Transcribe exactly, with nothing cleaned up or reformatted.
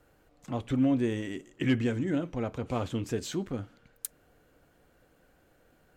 Alors tout le monde est, est le bienvenu hein, pour la préparation de cette soupe.